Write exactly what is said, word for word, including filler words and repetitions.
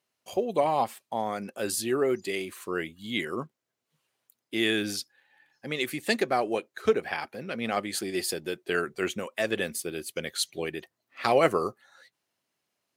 hold off on a zero day for a year is, I mean, if you think about what could have happened, I mean, obviously they said that there there's no evidence that it's been exploited. However,